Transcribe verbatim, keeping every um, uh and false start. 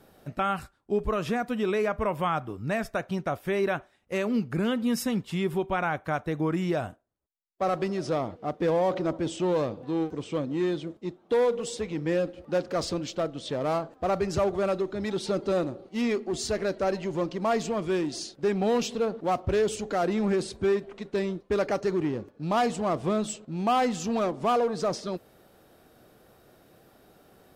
O projeto de lei aprovado nesta quinta-feira é um grande incentivo para a categoria. Parabenizar a P O C na pessoa do professor Anísio e todo o segmento da educação do estado do Ceará. Parabenizar o governador Camilo Santana e o secretário Edilvan, que mais uma vez demonstra o apreço, o carinho, o respeito que tem pela categoria. Mais um avanço, mais uma valorização.